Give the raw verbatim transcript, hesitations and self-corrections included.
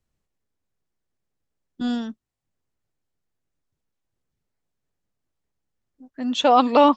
امم. ان شاء الله.